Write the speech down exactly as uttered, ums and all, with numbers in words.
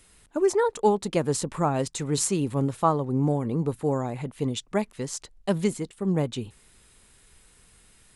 I was not altogether surprised to receive on the following morning, before I had finished breakfast, a visit from Reggie.